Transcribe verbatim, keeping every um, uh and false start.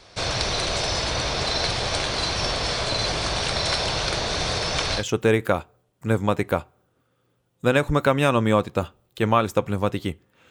Εσωτερικά, πνευματικά. Δεν έχουμε καμιά νομιότητα και μάλιστα πνευματική.